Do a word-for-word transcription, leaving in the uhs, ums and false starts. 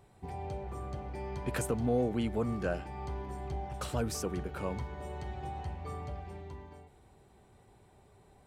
Because the more we wonder, the closer we become.